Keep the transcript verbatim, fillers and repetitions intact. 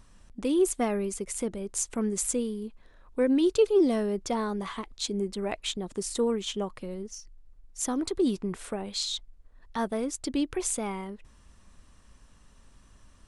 These various exhibits from the sea were immediately lowered down the hatch in the direction of the storage lockers, some to be eaten fresh, others to be preserved.